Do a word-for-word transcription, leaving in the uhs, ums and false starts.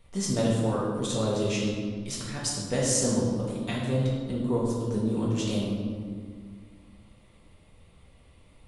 This metaphor of crystallization is perhaps the best symbol of the advent and growth of the new understanding.